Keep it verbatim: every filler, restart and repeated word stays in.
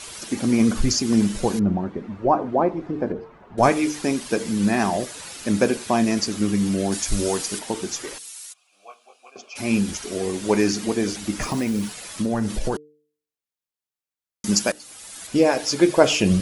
It's becoming increasingly important in the market. Why, why do you think that is? Why do you think that now embedded finance is moving more towards the corporate sphere? What, what, what has changed, or what is what is becoming more important in the space? Yeah, it's a good question.